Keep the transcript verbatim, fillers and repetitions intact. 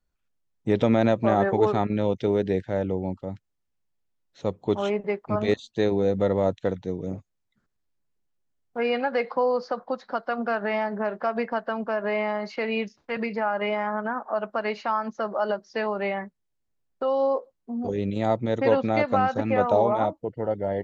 ये तो मैंने अपने और आंखों के वो सामने होते हुए देखा है लोगों का, सब कुछ वही देखो न- बेचते हुए बर्बाद करते हुए। वही है ना, देखो सब कुछ खत्म कर रहे हैं, घर का भी खत्म कर रहे हैं, शरीर से भी जा रहे हैं, है ना, और परेशान सब अलग से हो रहे हैं। तो म- कोई नहीं, आप मेरे को फिर अपना उसके बाद कंसर्न क्या बताओ, हुआ? मैं आपको थोड़ा गाइड